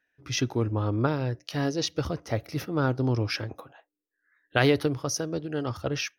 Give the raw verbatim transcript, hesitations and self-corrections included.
پیش گل محمد که ازش بخواد تکلیف مردم رو روشن کنه. رعیتا میخواستن بدونن آخرش